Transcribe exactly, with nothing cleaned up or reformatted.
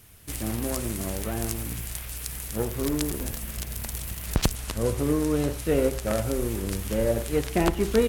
no morning, no round. Oh, who, oh, who is sick or who is dead? It's can't you preach?